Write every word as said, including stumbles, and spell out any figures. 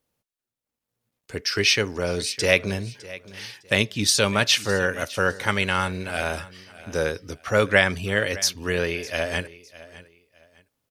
Patricia Rose Degnan, thank you so much for uh, for coming on uh, the the program here. It's really uh, an